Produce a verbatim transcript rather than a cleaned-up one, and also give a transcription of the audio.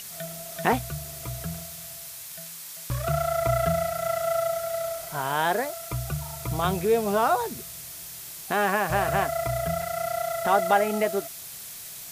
है? अरे මං මුසාවද්ද? හා හා හා හා. තවත් බලෙන් ඉන්නත්